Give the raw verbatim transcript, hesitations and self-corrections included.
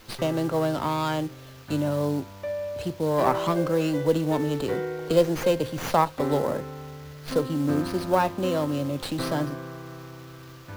famine going on, you know, people are hungry, what do you want me to do? It doesn't say that he sought the Lord. So he moves his wife Naomi and their two sons